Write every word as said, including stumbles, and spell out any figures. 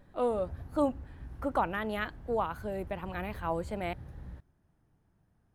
เออคือคือก่อนหน้านี้กูอะเคยไปทำงานให้เขาใช่ไหม